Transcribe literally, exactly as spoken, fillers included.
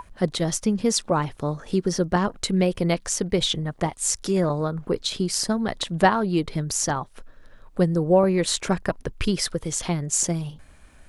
Adjusting his rifle, he was about to make an exhibition of that skill on which he so much valued himself, when the warrior struck up the piece with his hand, saying,